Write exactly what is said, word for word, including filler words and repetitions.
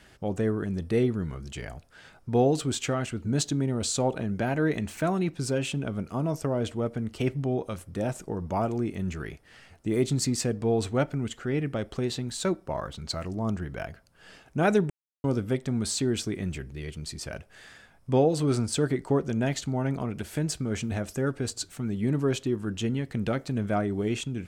while they were in the day room of the jail. Bowles was charged with misdemeanor assault and battery and felony possession of an unauthorized weapon capable of death or bodily injury. The agency said Bowles' weapon was created by placing soap bars inside a laundry bag. Neither Bowles nor the victim was seriously injured, the agency said. Bowles was in circuit court the next morning on a defense motion to have therapists from the University of Virginia conduct an evaluation to